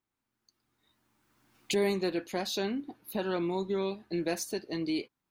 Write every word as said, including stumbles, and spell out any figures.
During the Depression, Federal-Mogul invested in the